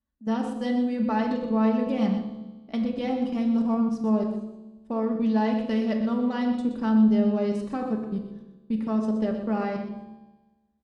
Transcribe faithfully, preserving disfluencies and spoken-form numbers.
Thus then we abided a while again, and again came the horn's voice, for belike they had no mind to come their ways covertly, because of their pride.